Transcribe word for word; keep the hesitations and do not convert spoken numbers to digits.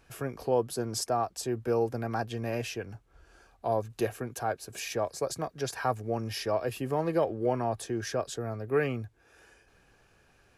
different clubs and start to build an imagination of different types of shots. Let's not just have one shot. If you've only got one or two shots around the green,